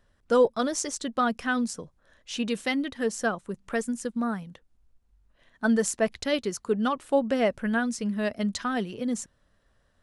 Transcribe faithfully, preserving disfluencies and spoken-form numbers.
Though unassisted by counsel, she defended herself with presence of mind, and the spectators could not forbear pronouncing her entirely innocent.